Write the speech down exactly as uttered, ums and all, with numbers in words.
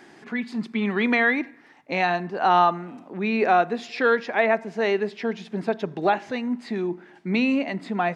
Preached since being remarried, and um, we uh, this church, I have to say, this church has been such a blessing to me and to my